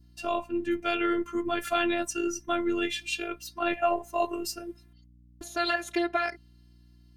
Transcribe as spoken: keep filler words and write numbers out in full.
myself and do better, improve my finances, my relationships, my health, all those things. So let's go back